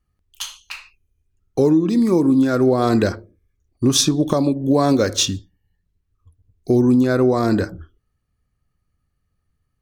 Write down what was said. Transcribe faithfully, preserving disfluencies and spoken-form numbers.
Olulimi Olunyarwanda lusibuka mu ggwanga ki? Olunyarwanda